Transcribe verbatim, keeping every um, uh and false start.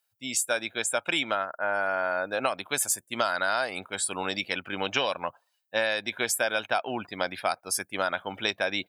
di questa prima uh, no di questa settimana, in questo lunedì che è il primo giorno eh, di questa in realtà ultima di fatto settimana completa di